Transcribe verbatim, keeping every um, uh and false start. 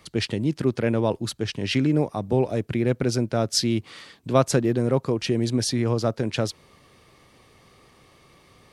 úspešne Nitru, trénoval úspešne Žilinu a bol aj pri reprezentácii dvadsaťjeden rokov, čiže my sme si ho za ten čas